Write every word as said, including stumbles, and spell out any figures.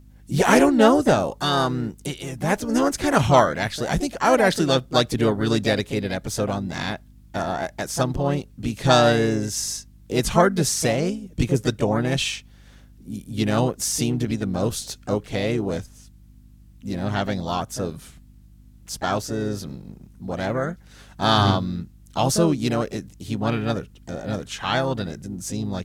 Yeah, I don't know though. Um, it, it, that's that one's kind of hard actually. I think I would actually love, like to do a really dedicated episode on that uh, at some point, because it's hard to say, because the Dornish, you know, seem to be the most okay with, you know, having lots of spouses and whatever. Um, also, you know, it, he wanted another another child, and it didn't seem like